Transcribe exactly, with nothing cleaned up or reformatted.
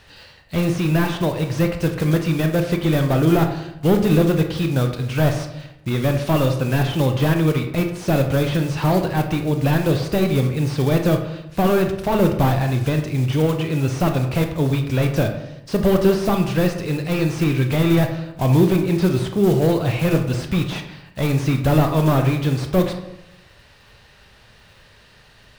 A N C National Executive Committee member Fikile Mbalula will deliver the keynote address. The event follows the national January eighth celebrations held at the Orlando Stadium in Soweto, followed, followed by an event in George in the Southern Cape a week later. Supporters, some dressed in A N C regalia, are moving into the school hall ahead of the speech. A N C Dullah Omar region spokesperson